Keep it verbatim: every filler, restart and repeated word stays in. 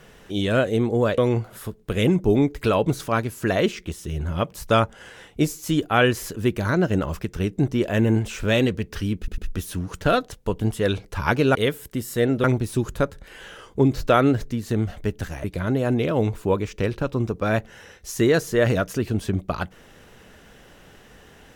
Ja, im O R F-Brennpunkt Glaubensfrage Fleisch gesehen habt, da ist sie als Veganerin aufgetreten, die einen Schweinebetrieb besucht hat, potenziell tagelang F die Sendung besucht hat und dann diesem Betreiber vegane Ernährung vorgestellt hat und dabei sehr, sehr herzlich und sympathisch